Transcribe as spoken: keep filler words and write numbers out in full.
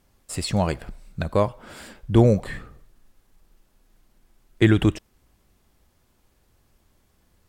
session arrive. D'accord ? Donc, et le taux de